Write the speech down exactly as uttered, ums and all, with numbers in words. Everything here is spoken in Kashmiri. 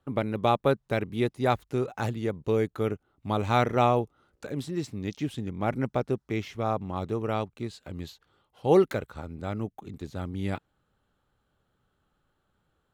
بننہٕ باپتھ تربیت یافتہٕ اہلیہ بھاے کٔر ملہار راؤ تہٕ أمۍ سٕنٛدِس نیٚچِوِ سٕنٛدِ مرنہٕ پتہٕ پیشوا مادھو راؤ کِس أمِس ہولکر خاندانُک انتظامیہ۔